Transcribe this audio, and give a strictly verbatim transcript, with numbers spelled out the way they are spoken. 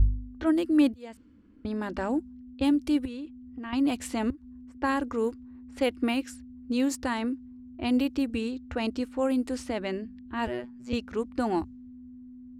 Electronic मिडियानि मादाव M T भि, nine x M, star group, set makes, news time, N D टि भि twenty four into seven आरो जि ग्रुप दङ।